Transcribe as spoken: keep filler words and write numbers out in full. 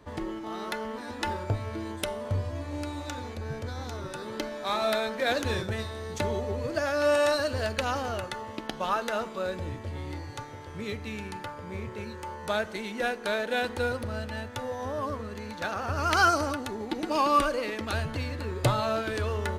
आंगन में झूला लगा बालपन की मीठी मीठी बातिया करत मन कोरी जाऊं मोरे मंदिर आयो।